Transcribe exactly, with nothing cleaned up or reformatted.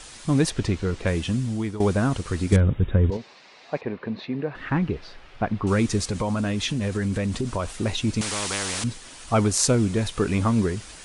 On this particular occasion, with or without a pretty girl at the table, I could have consumed a haggis, that greatest abomination ever invented by flesh-eating barbarians. I was so desperately hungry.